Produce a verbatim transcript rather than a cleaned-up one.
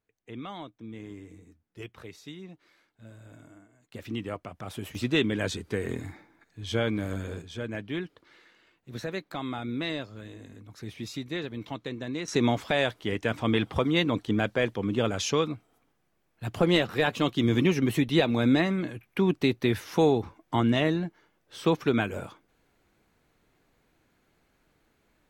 aimante, mais dépressive, euh, qui a fini d'ailleurs par, par se suicider. Mais là, j'étais jeune, euh, jeune adulte. Et vous savez, quand ma mère euh, donc, s'est suicidée, j'avais une trentaine d'années, c'est mon frère qui a été informé le premier, donc qui m'appelle pour me dire la chose. La première réaction qui m'est venue, je me suis dit à moi-même, tout était faux en elle, sauf le malheur.